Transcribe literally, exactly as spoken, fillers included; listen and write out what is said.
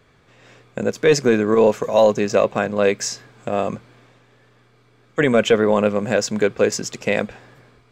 And that's basically the rule for all of these alpine lakes. Um, pretty much every one of them has some good places to camp.